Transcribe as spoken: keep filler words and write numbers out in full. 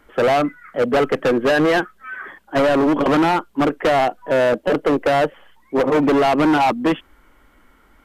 salaam ee dalka Tanzania ayaa lagu qabanaa marka tartankaas wuxuu bilaabanaa bish